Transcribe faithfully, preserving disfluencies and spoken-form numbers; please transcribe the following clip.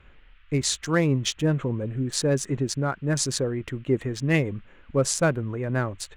A strange gentleman who says it is not necessary to give his name was suddenly announced.